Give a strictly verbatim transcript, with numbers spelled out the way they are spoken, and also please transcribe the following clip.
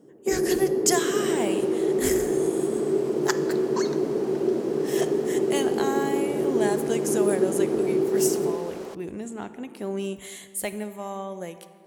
You're gonna die. And I laughed like so hard. I was like, okay, first of all, like gluten is not gonna kill me. Second of all, like